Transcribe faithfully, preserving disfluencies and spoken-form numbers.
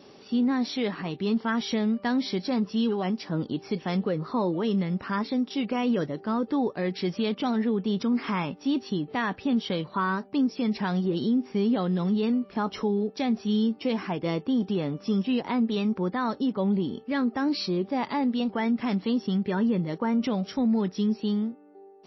希纳市海边发生，当时战机完成一次翻滚后未能爬升至该有的高度，而直接撞入地中海，激起大片水花，并现场也因此有浓烟飘出。战机坠海的地点仅距岸边不到一公里，让当时在岸边观看飞行表演的观众触目惊心。